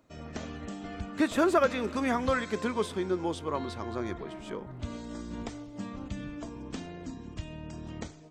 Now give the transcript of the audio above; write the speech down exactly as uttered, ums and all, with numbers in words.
그 천사가 지금 금의 향로를 이렇게 들고 서 있는 모습을 한번 상상해 보십시오.